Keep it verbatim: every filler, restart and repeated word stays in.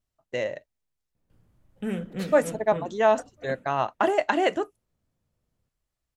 て、すごいそれが紛らわしいというか、あれあれど